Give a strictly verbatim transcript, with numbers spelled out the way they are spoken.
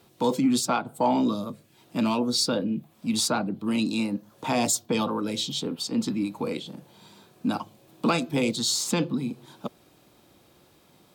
Both of you decide to fall in love, and all of a sudden, you decide to bring in past failed relationships into the equation. No, Blank Page is simply a